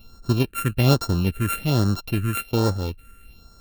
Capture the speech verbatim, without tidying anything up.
He looked about him with his hands to his forehead.